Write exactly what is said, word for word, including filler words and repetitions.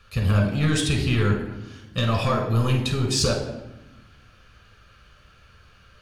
can have ears to hear and a heart willing to accept